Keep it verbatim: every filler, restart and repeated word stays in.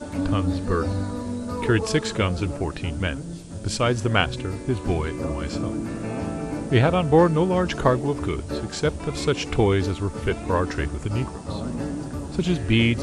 Tons burden, carried six guns and fourteen men, besides the master, his boy, and myself. We had on board no large cargo of goods, except of such toys as were fit for our trade with the negroes, such as beads,